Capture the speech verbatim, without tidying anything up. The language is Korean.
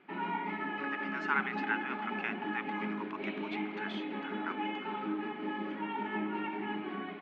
근데 믿는 사람일지라도요 그렇게 눈에 보이는 것밖에 보지 못할 수 있다라고 얘기합니다.